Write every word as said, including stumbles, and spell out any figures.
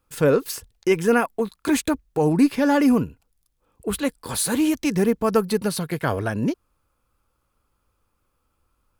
Phelps एकजना उत्कृष्ट पौडी खेलाडी हुन्। उसले कसरी यति धेरै पदक जित्न सकेका होलान् नि?